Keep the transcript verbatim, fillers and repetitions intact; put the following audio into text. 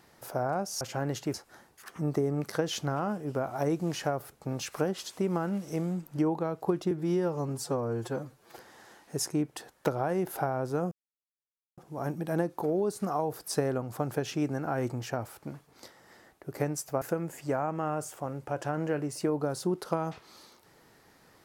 Vers, wahrscheinlich die, in dem Krishna über Eigenschaften spricht, die man im Yoga kultivieren sollte. Es gibt drei Verse mit einer großen Aufzählung von verschiedenen Eigenschaften. Du kennst fünf Yamas von Patanjali's Yoga Sutra.